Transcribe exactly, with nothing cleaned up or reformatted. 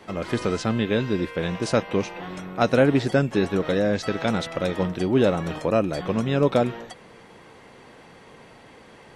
a las fiestas de San Miguel de diferentes actos, atraer visitantes de localidades cercanas para que contribuyan a mejorar la economía local